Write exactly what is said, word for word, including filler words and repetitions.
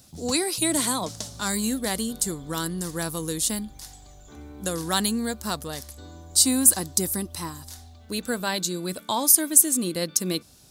We're here to help. Are you ready to run the revolution? The Running Republic. Choose a different path. We provide you with all services needed to make